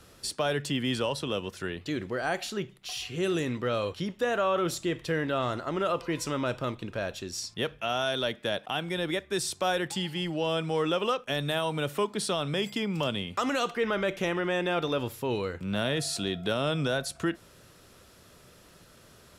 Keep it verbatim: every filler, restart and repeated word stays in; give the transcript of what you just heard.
Spider T V is also level three. Dude, we're actually chilling, bro. Keep that auto skip turned on. I'm gonna upgrade some of my pumpkin patches. Yep, I like that. I'm gonna get this Spider T V one more level up, and now I'm gonna focus on making money. I'm gonna upgrade my mech cameraman now to level four. Nicely done. That's pretty...